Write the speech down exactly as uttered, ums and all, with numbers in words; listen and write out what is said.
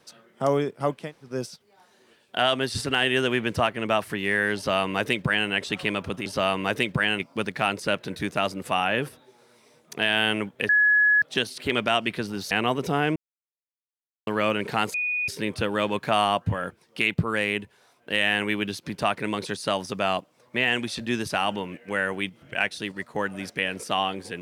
How how came to this? Um, it's just an idea that we've been talking about for years. Um, I think Brandon actually came up with these. Um, I think Brandon with the concept in two thousand five, and it just came about because of the sand all the time on the road and constantly listening to RoboCop or Gay Parade, and we would just be talking amongst ourselves about, man, we should do this album where we actually record these band songs and